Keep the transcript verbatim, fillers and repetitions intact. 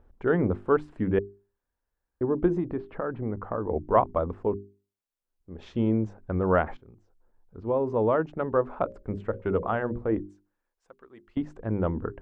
During the first few days, they were busy discharging the cargo brought by the float, the machines, and the rations, as well as a large number of huts constructed of iron plates, separately pieced and numbered.